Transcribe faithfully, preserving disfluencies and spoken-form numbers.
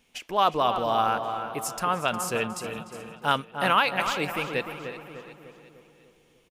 blah, blah, blah. It's a time of uncertainty. Um, and I actually think that